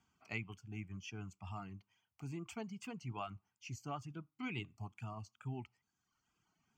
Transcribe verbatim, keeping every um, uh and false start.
able to leave insurance behind, because in twenty twenty-one she started a brilliant podcast called